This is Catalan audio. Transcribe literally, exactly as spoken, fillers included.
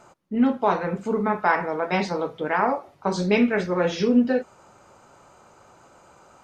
No poden formar part de la mesa electoral els membres de la Junta